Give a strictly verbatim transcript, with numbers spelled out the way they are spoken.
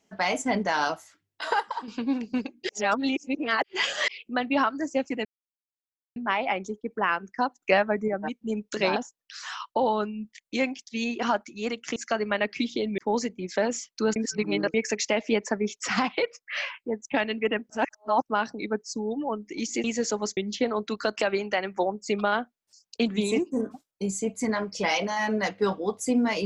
dabei sein darf. Ja, am liebsten auch. Ich meine, wir haben das ja für den Mai eigentlich geplant gehabt, gell, weil du ja mitten drehst. Und irgendwie hat jede Krise gerade in meiner Küche ein Positives. Du hast deswegen in der mir gesagt, Steffi, jetzt habe ich Zeit. Jetzt können wir den Podcast aufmachen über Zoom. Und ich sehe so aus München und du gerade, glaube ich, in deinem Wohnzimmer in Wien. Ich sitze in einem kleinen Bürozimmer in